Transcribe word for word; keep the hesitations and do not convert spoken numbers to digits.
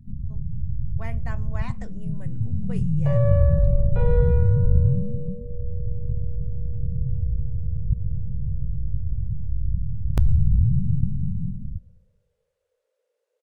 quan tâm quá tự nhiên mình cũng bị